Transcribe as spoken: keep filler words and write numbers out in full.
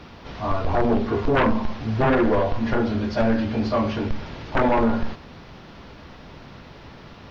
Uh, the home will perform very well in terms of its energy consumption. Homeowner